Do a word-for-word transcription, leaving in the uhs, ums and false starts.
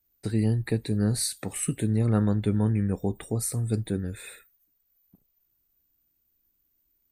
Adrien Quatennens pour soutenir l'amendement numéro trois cent vingt-neuf.